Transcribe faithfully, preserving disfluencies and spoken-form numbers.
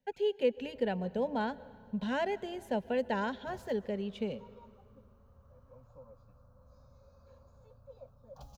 આથી કેટલીક રમતોમાં ભારતે સફળતા હાંસલ કરી છે.